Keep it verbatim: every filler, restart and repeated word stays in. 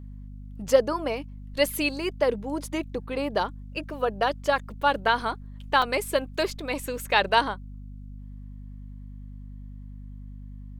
ਜਦੋਂ ਮੈਂ ਰਸੀਲੇ ਤਰਬੂਜ ਦੇ ਟੁਕੜੇ ਦਾ ਇੱਕ ਵੱਡਾ ਚੱਕ ਭਰਦਾ ਹਾਂ ਤਾਂ ਮੈਂ ਸੰਤੁਸ਼ਟ ਮਹਿਸੂਸ ਕਰਦਾ ਹਾਂ।